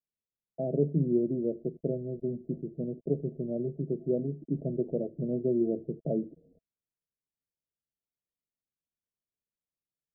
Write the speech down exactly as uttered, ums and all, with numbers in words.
Ha recibido diversos premios de instituciones profesionales y sociales y condecoraciones de diversos países.